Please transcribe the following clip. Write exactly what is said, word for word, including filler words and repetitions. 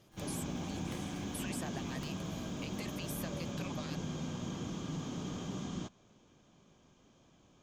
sui salari, intervista che trovate